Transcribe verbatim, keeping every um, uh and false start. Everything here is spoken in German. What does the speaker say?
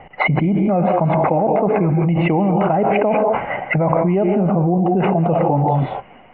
Sie dienten als Transporter für Munition und Treibstoff, evakuierten Verwundete von der Front.